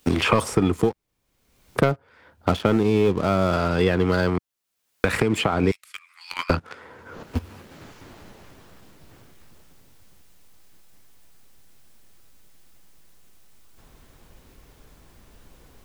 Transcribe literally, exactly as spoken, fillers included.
الشخص اللي فوق عشان ايه يبقى يعني ما يرخمش عليك في الموضوع ده.